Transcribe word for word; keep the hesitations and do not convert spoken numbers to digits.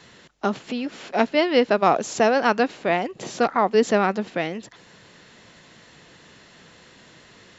a few f- I've been with about seven other friends. So out of these seven other friends,